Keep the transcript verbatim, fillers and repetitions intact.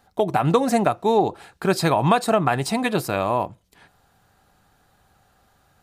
꼭 남동생 같고 그래서 제가 엄마처럼 많이 챙겨줬어요.